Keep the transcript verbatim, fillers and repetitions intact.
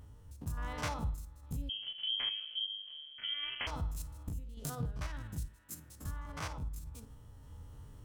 Beauty all around.